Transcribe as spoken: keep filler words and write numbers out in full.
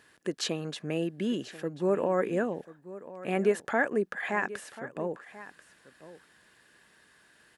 The change may be for good or ill, and is partly perhaps for both.